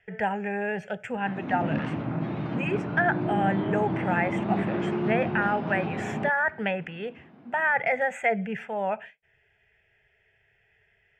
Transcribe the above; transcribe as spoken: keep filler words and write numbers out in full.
dollars or two hundred dollars. These are all low-priced offers. They are where you start maybe, but as I said before,